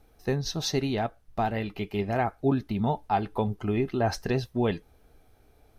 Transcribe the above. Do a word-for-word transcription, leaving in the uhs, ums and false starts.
El ascenso sería para el que quedara último al concluir las tres vueltas.